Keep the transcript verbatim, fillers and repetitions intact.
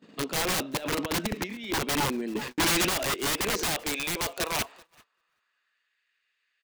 ලංකාවේ අධ්‍යාපන පද්ධතිය පිරිවීම වෙනුවෙන් වෙන්නේ. ඒකන ඒක නිසා අපි ඉල්ලීමක් කරනවා